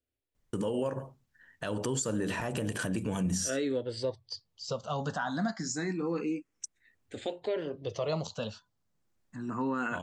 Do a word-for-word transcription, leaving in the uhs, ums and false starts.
تدور او توصل للحاجه اللي تخليك مهندس. ايوه بالظبط بالظبط، او بتعلمك ازاي اللي هو ايه، تفكر بطريقه مختلفه، اللي هو